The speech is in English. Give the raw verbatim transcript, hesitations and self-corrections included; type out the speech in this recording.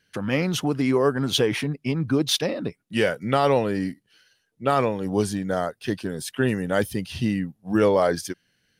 remains with the organization in good standing. Yeah, not only not only was he not kicking and screaming, I think he realized it